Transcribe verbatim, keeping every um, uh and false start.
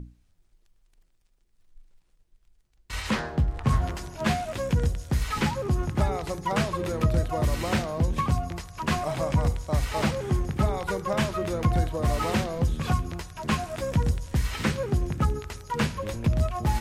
Pounds and pounds of them takes by the miles. Pounds and pounds of them takes by the miles.